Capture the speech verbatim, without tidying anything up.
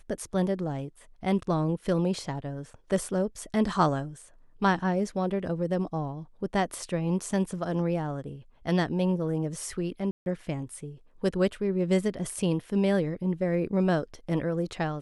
but splendid lights and long filmy shadows, the slopes and hollows. My eyes wandered over them all with that strange sense of unreality and that mingling of sweet and bitter fancy with which we revisit a scene familiar in very remote and early childhood.